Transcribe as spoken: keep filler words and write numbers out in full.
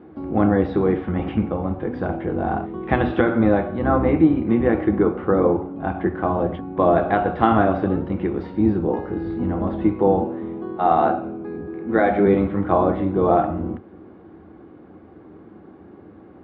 one race away from making the Olympics after that. It kind of struck me like, you know, maybe maybe I could go pro after college. But at the time, I also didn't think it was feasible because, you know, most people uh, graduating from college, you go out and